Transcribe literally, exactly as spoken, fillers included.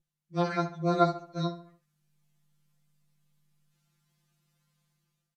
barato, barato, tá?